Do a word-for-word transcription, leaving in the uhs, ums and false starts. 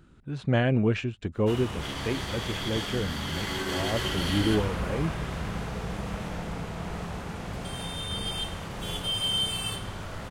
This man wishes to go to the state legislature and make laws for you to obey?